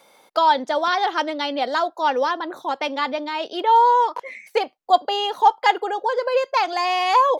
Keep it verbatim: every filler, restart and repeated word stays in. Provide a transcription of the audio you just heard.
ก่อนจะว่าจะทำยังไงเนี่ยเล่าก่อนว่ามันขอแต่งงานยังไงอีโดสิบกว่าปีคบกันกูนึกว่าจะไม่ได้แต่งแล้ว